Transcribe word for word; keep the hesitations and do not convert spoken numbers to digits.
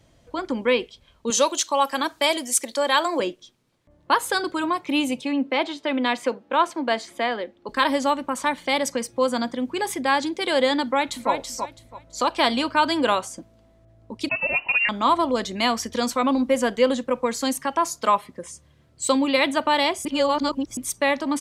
Quantum Break, o jogo te coloca na pele do escritor Alan Wake. Passando por uma crise que o impede de terminar seu próximo best-seller, o cara resolve passar férias com a esposa na tranquila cidade interiorana Bright Falls. Só que ali o caldo engrossa. O que a nova lua de mel se transforma num pesadelo de proporções catastróficas. Sua mulher desaparece e ela desperta uma